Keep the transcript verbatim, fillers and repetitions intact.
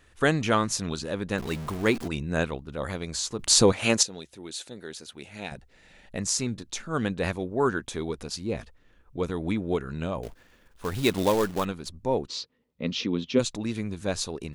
Friend Johnson was evidently greatly nettled at our having slipped so handsomely through his fingers as we had, and seemed determined to have a word or two with us yet, whether we would or no, for he had lowered one of his boats, and she was just leaving the vessel in